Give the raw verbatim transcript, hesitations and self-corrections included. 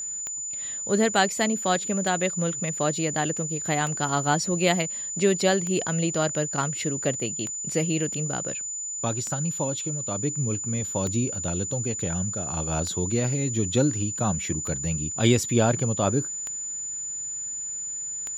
उधर पाकिस्तानी फौज के मुताबिक मुल्क में फौजी अदालतों के क़याम का आगाज़ हो गया है, जो जल्द ही अमली तौर पर काम शुरू कर देगी। ज़हीरुद्दीन बाबर। पाकिस्तानी फौज के मुताबिक मुल्क में फौजी अदालतों के क़याम का आगाज़ हो गया है, जो जल्द ही काम शुरू कर देंगी। आई एस पी आर के मुताबिक